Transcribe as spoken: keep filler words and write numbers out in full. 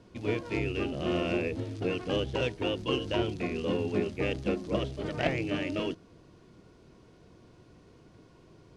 We're feeling high. We'll toss our troubles down below. We'll get across with a bang, I know.